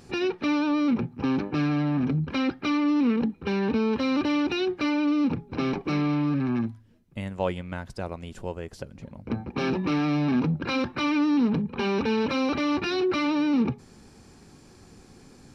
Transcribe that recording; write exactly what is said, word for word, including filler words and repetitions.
And volume maxed out on the twelve A X seven channel.